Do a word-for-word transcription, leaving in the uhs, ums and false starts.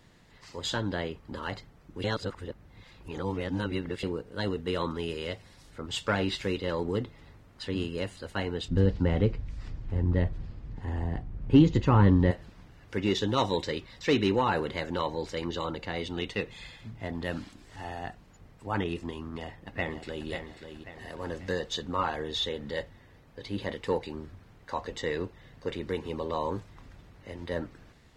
or Sunday night, we out looked at it. You know, we had no people, they would be on the air from Spray Street, Elwood, three E F, the famous Bert Maddock, and uh, uh, he used to try and uh, produce a novelty. three B Y would have novel things on occasionally too, and um, uh, one evening, uh, apparently, apparently uh, one of Bert's admirers said uh, that he had a talking cockatoo, could he bring him along, and um,